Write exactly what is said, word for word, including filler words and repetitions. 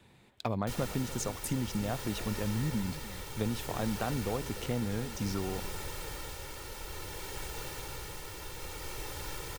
Aber manchmal finde ich das auch ziemlich nervig und ermüdend, wenn ich vor allem dann Leute kenne, die so